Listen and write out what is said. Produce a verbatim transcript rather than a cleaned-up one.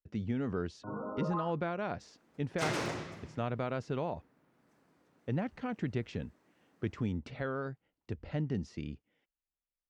The universe isn't all about us. In fact, it's not about us at all. And that contradiction between terror, dependency,